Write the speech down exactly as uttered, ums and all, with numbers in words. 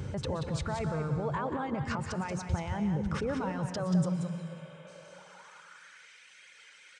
or prescriber will outline a customized plan with clear milestones.